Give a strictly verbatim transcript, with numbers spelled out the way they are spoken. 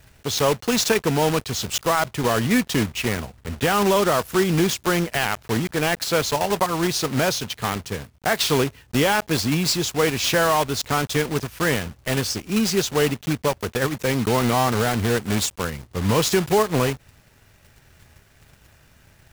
episode, please take a moment to subscribe to our YouTube channel and download our free NewSpring app where you can access all of our recent message content. Actually, the app is the easiest way to share all this content with a friend, and it's the easiest way to keep up with everything going on around here at NewSpring. But most importantly,